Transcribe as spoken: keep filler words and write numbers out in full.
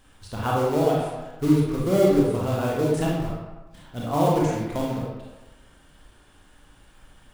was to have a wife who was proverbial for her ill temper and arbitrary conduct.